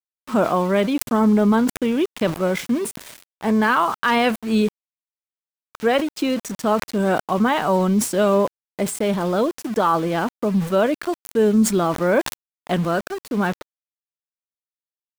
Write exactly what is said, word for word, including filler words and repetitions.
her already from the monthly recap versions, and now I have the gratitude to talk to her on my own. So I say hello to Dalia from Vertical Films Lover, and welcome to my